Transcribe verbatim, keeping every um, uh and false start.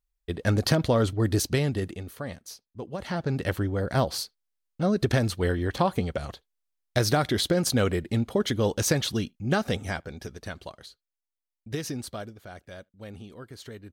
and the Templars were disbanded in France. But what happened everywhere else? Well, it depends where you're talking about. As Doctor Spence noted, in Portugal, essentially nothing happened to the Templars. This in spite of the fact that when he orchestrated